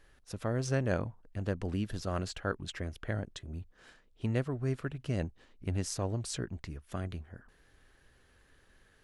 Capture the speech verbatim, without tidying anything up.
So far as I know, and I believe his honest heart was transparent to me, he never wavered again in his solemn certainty of finding her.